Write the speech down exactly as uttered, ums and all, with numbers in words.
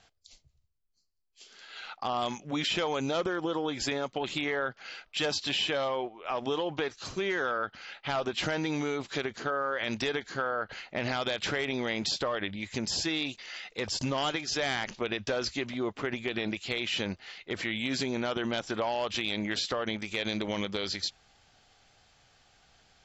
Um, we show another little example here just to show a little bit clearer how the trending move could occur and did occur and how that trading range started. You can see it's not exact, but it does give you a pretty good indication if you're using another methodology and you're starting to get into one of those extremes.